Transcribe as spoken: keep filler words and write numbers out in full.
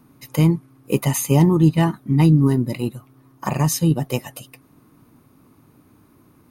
irten eta Zeanurira nahi nuen berriro, arrazoi bategatik.